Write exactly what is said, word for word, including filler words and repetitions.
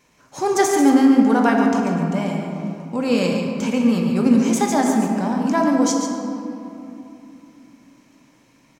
혼자 쓰면은 뭐라 말 못하겠는데 우리 대리님 여기는 회사지 않습니까? 일하는 곳이지.